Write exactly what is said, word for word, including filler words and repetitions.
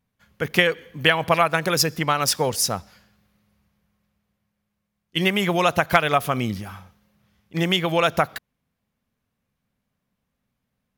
Perché abbiamo parlato anche la settimana scorsa. Il nemico vuole attaccare la famiglia. Il nemico vuole attaccare